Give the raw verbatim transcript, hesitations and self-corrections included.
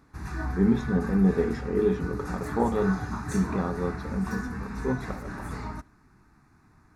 Wir müssen ein Ende der israelischen Blockade fordern, die Gaza zu einem Konzentrationslager macht.